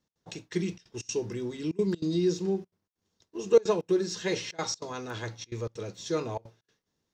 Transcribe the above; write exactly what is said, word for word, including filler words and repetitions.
crítico sobre o iluminismo, os dois autores rechaçam a narrativa tradicional